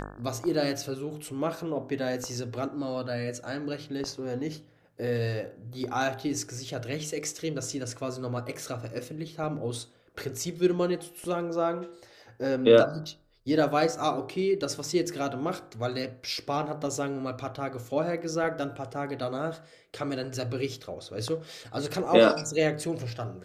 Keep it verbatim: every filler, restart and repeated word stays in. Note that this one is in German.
was ihr da jetzt versucht zu machen, ob ihr da jetzt diese Brandmauer da jetzt einbrechen lässt oder nicht, äh, die AfD ist gesichert rechtsextrem, dass sie das quasi nochmal extra veröffentlicht haben, aus Prinzip würde man jetzt sozusagen sagen, ähm, ja. damit jeder weiß, ah, okay, das, was ihr jetzt gerade macht, weil der Spahn hat das, sagen wir mal, ein paar Tage vorher gesagt, dann ein paar Tage danach kam ja dann dieser Bericht raus, weißt du? Also kann auch ja. als Reaktion verstanden werden.